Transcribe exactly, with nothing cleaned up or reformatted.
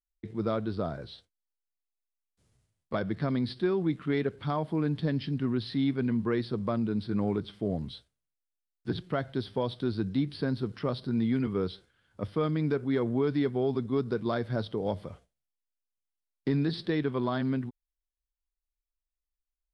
with our desires. By becoming still, we create a powerful intention to receive and embrace abundance in all its forms. This practice fosters a deep sense of trust in the universe, affirming that we are worthy of all the good that life has to offer. In this state of alignment,